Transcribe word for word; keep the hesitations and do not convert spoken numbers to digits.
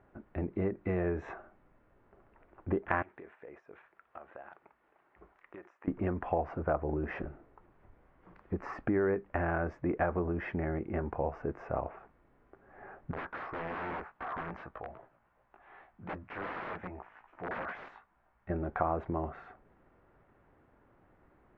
and it is the active face of, of that. It's the impulse of evolution. It's spirit as the evolutionary impulse itself, the creative principle, the driving force in the cosmos.